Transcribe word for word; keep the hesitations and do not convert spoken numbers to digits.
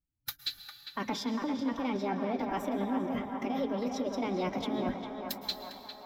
Akashushani k'omutima k'erangi ya bururu etakwasire munonga kari ahaiguru y'ekiibo ky'erangi ya kacungwa.